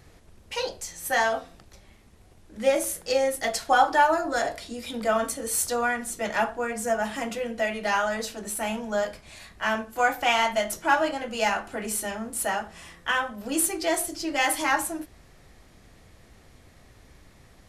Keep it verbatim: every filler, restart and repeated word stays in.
paint. So this is a twelve dollar look. You can go into the store and spend upwards of one hundred thirty dollars for the same look um, for a fad that's probably going to be out pretty soon. So um, we suggest that you guys have some